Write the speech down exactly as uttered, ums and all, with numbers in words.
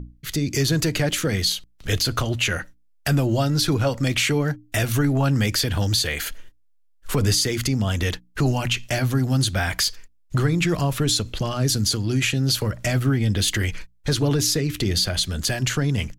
Safety isn't a catchphrase, it's a culture. And the ones who help make sure everyone makes it home safe. For the safety-minded who watch everyone's backs, Grainger offers supplies and solutions for every industry, as well as safety assessments and training.